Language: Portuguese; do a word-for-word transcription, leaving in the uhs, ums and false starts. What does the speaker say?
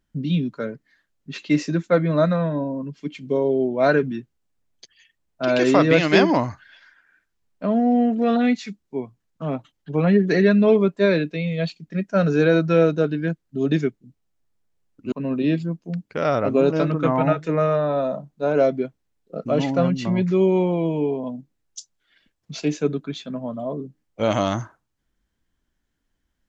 Fabinho, cara. Esqueci do Fabinho lá no, no futebol árabe. O que que é Aí eu Fabinho acho que ele mesmo? é um volante, pô. Ó, o volante, ele é novo até, ele tem acho que trinta anos. Ele é da, da Liver- do Liverpool. Jogou no Liverpool. Cara, não Agora tá no lembro não. campeonato lá da Arábia. Acho que Não tá no lembro time não. do. Não sei se é do Cristiano Ronaldo. Aham.